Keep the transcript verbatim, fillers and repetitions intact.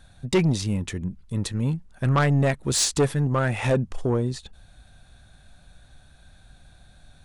Dignity entered into me, and my neck was stiffened, my head poised.